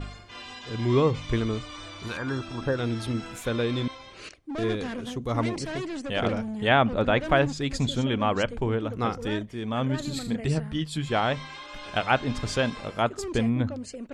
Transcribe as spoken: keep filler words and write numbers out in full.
mudret på en eller anden måde. Altså alle vokalerne ligesom falder ind i en øh, super harmonisk. Ja, ja, og der er ikke faktisk ikke sådan synderligt meget rap på heller. Nej. Altså, det, det er meget mystisk, men det her beat, synes jeg, er ret interessant og ret spændende.